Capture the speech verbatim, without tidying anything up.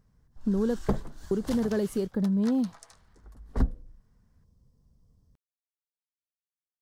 நூலக உறுப்பினர்களை சேர்க்கணுமே.